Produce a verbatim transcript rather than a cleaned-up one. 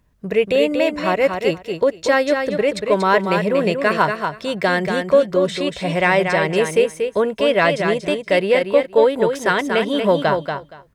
Britain में भारत के उच्चायुक्त बृज कुमार नेहरू ने कहा कि गांधी को दोषी ठहराए जाने से उनके राजनीतिक करियर को कोई नुकसान नहीं होगा।